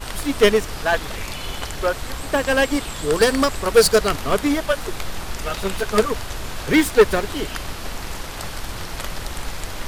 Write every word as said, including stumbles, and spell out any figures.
रुसी टेनिस खेलाडीले प्रतियोगिताका लागि पोल्यान्डमा प्रवेश गर्न नदिएपछि प्रशंसकहरू रिसले चर्किए।